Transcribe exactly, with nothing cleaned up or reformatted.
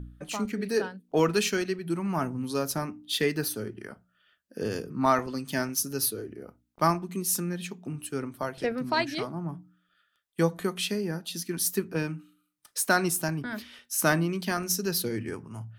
Çünkü bir de orada şöyle bir durum var. Bunu zaten şey de söylüyor. Ee, Marvel'ın kendisi de söylüyor. Ben bugün isimleri çok unutuyorum, fark Kevin ettim Feige? Şu an ama. Yok yok şey ya çizgi Steve, e, Stanley Stanley. Stanley'nin kendisi de söylüyor bunu.